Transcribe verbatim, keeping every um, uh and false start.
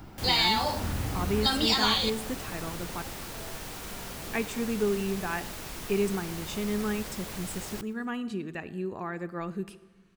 แล้ว Obviously, that is the title of the podcast. I truly believe that it is my mission in life to consistently remind you that you are the girl who